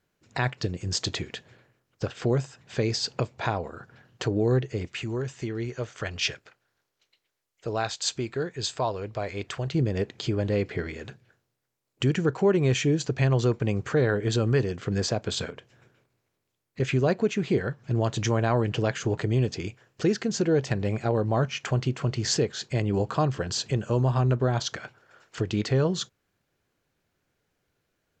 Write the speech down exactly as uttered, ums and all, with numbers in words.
Acton Institute, The Fourth Face of Power Toward a Pure Theory of Friendship. The last speaker is followed by a twenty-minute Q and A period. Due to recording issues, the panel's opening prayer is omitted from this episode. If you like what you hear and want to join our intellectual community, please consider attending our March twenty twenty-six annual conference in Omaha, Nebraska. For details,